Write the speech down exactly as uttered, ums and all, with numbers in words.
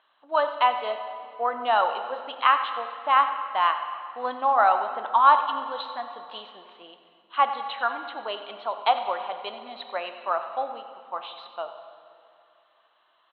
Was as if, or no, it was the actual fact that Lenora, with an odd English sense of decency, had determined to wait until Edward had been in his grave for a full week before she spoke.